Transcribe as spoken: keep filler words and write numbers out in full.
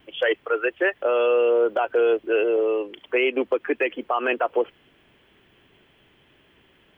șaisprezece. Dacă că ei după cât echipament a fost